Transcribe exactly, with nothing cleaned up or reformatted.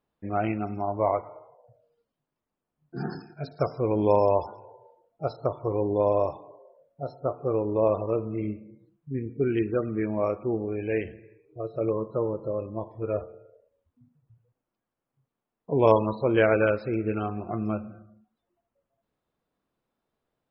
أجمعين. أما بعد، أستغفر الله أستغفر الله أستغفر الله ربي من كل ذنب وأتوب إليه وأسأله التوبة والمغفرة. اللهم صل على سيدنا محمد